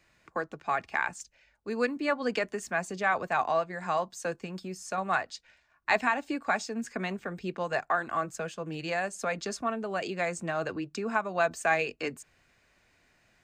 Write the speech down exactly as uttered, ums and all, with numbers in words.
support the podcast. We wouldn't be able to get this message out without all of your help, so thank you so much. I've had a few questions come in from people that aren't on social media, so I just wanted to let you guys know that we do have a website. It's